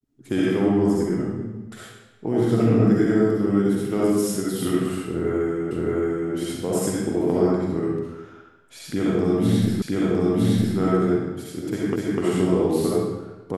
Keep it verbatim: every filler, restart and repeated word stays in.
keyifli olmaz gibi. O yüzden ben de genelde böyle işte biraz bisiklet sürüp eee, işte basketbola falan gidiyorum. İşte yanında bir yanında bisikletlerle işte tek tek başına da olsa